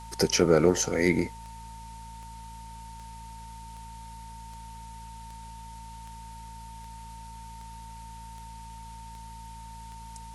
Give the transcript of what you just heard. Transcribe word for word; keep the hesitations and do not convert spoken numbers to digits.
تشابي الونسو هيجي.